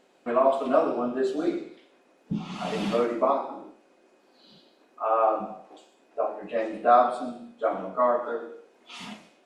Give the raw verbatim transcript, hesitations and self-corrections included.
We lost another one this week. I didn't vote him back. Um, Doctor James Dobson, John MacArthur,